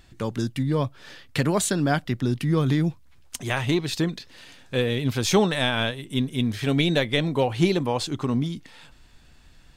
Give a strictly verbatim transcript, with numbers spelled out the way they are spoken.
dog blevet dyrere. Kan du også selv mærke, at det er blevet dyrere at leve? Ja, helt bestemt. Uh, inflation er en, en fænomen, der gennemgår hele vores økonomi.